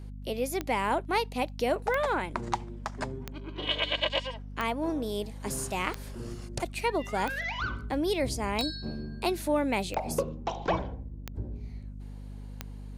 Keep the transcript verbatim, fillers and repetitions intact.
It is about my pet goat, Ron. I will need a staff, a treble clef, a meter sign, and four measures.